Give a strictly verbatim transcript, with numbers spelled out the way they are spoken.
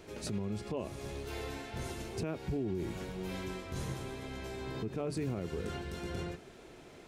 Simona's Claw, Tap Pool League, Lakazi Hybrid,